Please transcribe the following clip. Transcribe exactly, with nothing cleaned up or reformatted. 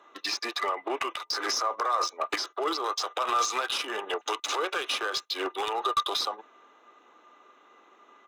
действительно будут целесообразно использоваться по назначению. Вот в этой части много кто сомневается.